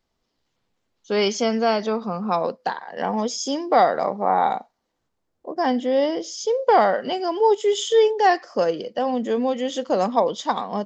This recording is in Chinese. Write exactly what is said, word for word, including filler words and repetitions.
所以现在就很好打。然后新本儿的话，我感觉新本儿那个默剧师应该可以，但我觉得默剧师可能好长啊，